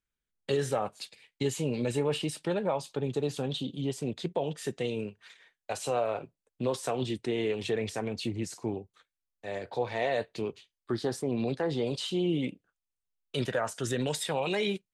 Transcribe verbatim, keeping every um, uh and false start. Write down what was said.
Exato. E assim, mas eu achei super legal, super interessante. E assim, que bom que você tem essa noção de ter um gerenciamento de risco é, correto, porque assim, muita gente, entre aspas, emociona e